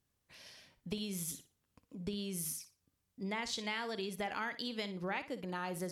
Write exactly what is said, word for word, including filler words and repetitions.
these these nationalities that aren't even recognized as